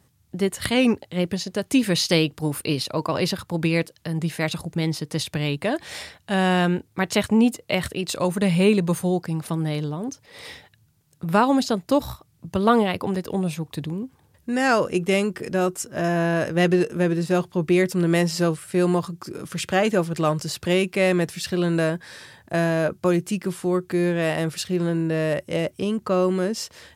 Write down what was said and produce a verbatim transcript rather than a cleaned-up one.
dit geen representatieve steekproef is. Ook al is er geprobeerd een diverse groep mensen te spreken. Um, maar het zegt niet echt iets over de hele bevolking van Nederland. Waarom is dan toch belangrijk om dit onderzoek te doen? Nou, ik denk dat uh, we, hebben, we hebben dus wel geprobeerd om de mensen zoveel mogelijk verspreid over het land te spreken. Met verschillende uh, politieke voorkeuren en verschillende uh, inkomens.